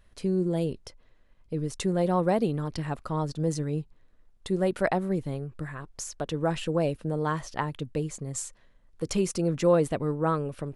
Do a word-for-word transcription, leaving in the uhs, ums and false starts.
Too late. It was too late already not to have caused misery. Too late for everything, perhaps, but to rush away from the last act of baseness, the tasting of joys that were wrung from